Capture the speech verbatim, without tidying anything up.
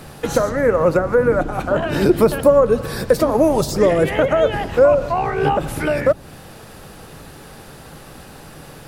I don't realise that, really. For spiders, it's like a water slide. Yeah, yeah, yeah. Or a log flume.